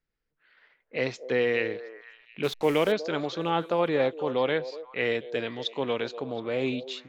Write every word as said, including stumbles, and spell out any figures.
Este, los colores, tenemos una alta variedad de colores. Eh, tenemos colores como beige,